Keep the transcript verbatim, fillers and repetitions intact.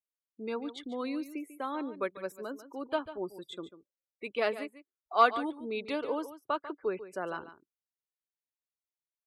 مےٚ وُچھ مویوٗسی سان بٔٹوَس منٛز کوٗتاہ پونٛسہٕ چھُم تکیازِ آٹوہُک میٹر اوس پکھٕ پٲٹھۍ ژلان۔